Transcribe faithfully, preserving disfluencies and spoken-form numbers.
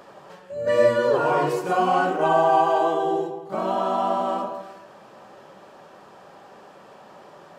Millaista raukkaa